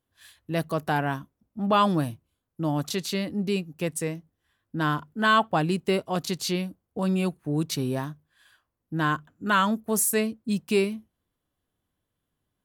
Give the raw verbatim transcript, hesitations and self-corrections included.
lekọtara mgbanwe n'ọchịchị ndị nkịtị na na-akwalite ọchịchị onye kwuo uche ya na na nkwụsi ike